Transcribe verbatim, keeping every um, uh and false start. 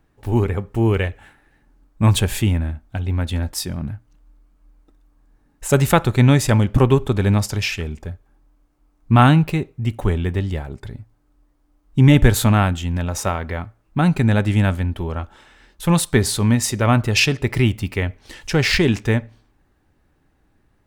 Oppure, oppure, non c'è fine all'immaginazione. Sta di fatto che noi siamo il prodotto delle nostre scelte, ma anche di quelle degli altri. I miei personaggi nella saga, ma anche nella Divina Avventura, sono spesso messi davanti a scelte critiche, cioè scelte